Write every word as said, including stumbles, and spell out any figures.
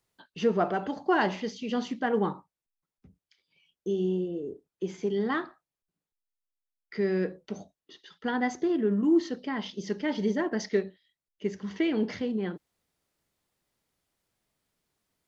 Je ne vois pas pourquoi, je suis, j'en suis pas loin. Et, et c'est là que, pour, sur plein d'aspects, le loup se cache. Il se cache déjà parce que, qu'est-ce qu'on fait? On crée une